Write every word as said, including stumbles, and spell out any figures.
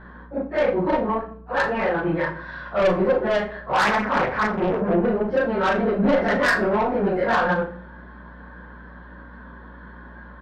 T của không thôi. Các bạn nghe là gì nhỉ? Ờ, ví dụ đây, có ai đang hỏi thăm ví dụ bố mình hôm trước như nói đi bệnh viện chẳng hạn đúng không? Thì mình sẽ bảo là